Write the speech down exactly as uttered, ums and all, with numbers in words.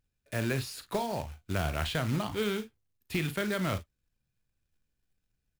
eller ska lära känna. Mm. Tillfälliga möten